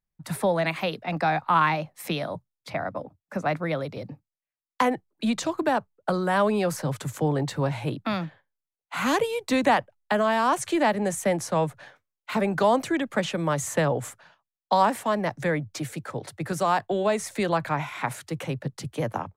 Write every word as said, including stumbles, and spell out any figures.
to fall in a heap and go, I feel terrible, because I really did. And you talk about allowing yourself to fall into a heap. Mm. How do you do that? And I ask you that in the sense of having gone through depression myself, I find that very difficult because I always feel like I have to keep it together.